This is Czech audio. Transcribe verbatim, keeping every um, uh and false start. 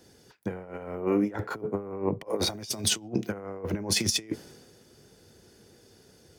jak zaměstnanců v nemocnici